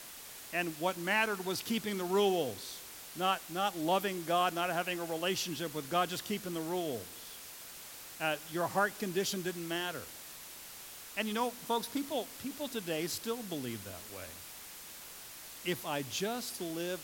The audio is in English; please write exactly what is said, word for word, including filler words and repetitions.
And what mattered was keeping the rules, not, not loving God, not having a relationship with God, just keeping the rules. Uh, your heart condition didn't matter. And you know, folks, people, people today still believe that way. If I just live